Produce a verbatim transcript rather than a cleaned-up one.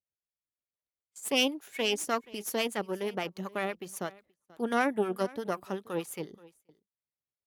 Saint ফ্ৰেইছক পিছুৱাই যাবলৈ বাধ্য কৰাৰ পিছত পুনৰ দুৰ্গটো দখল কৰিছিল।